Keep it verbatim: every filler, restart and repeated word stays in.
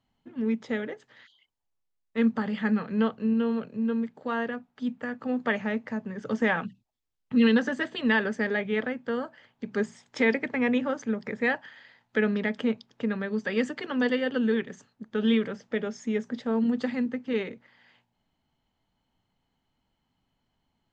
muy chéveres. En pareja no, no, no, no me cuadra Pita como pareja de Katniss. O sea, ni menos ese final, o sea, la guerra y todo, y pues chévere que tengan hijos, lo que sea, pero mira que, que no me gusta. Y eso que no me he leído los libros, los libros, pero sí he escuchado mucha gente que,